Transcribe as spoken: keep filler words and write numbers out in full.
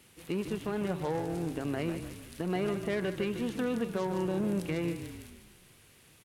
Jesus, when they hold the maid, the maid will tear the teachers through the golden gate.